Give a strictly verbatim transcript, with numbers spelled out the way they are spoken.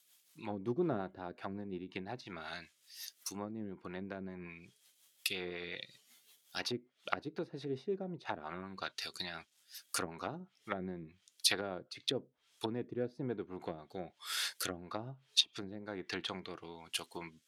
뭐 누구나 다 겪는 일이긴 하지만 부모님을 보낸다는 게 아직 아직도 사실 실감이 잘 안 오는 것 같아요. 그냥 '그런가?'라는 제가 직접 보내 드렸음에도 불구하고 '그런가?' 싶은 생각이 들 정도로 조금